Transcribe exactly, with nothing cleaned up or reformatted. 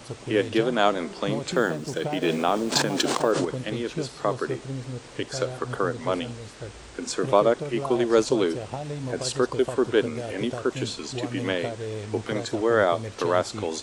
He had given out in plain terms that he did not intend to part with any of his property, except for current money, and Servadac, equally resolute, had strictly forbidden any purchases to be made, hoping to wear out the rascal's